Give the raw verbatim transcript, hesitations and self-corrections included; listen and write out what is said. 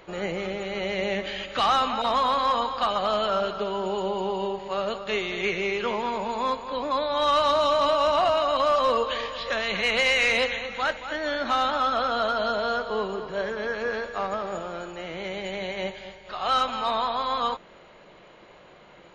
का मौका दो फकीरों को, शहे फतहा उधर आने का मौका।